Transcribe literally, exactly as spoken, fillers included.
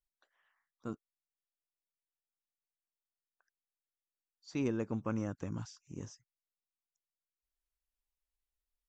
Sí, él le componía temas y así.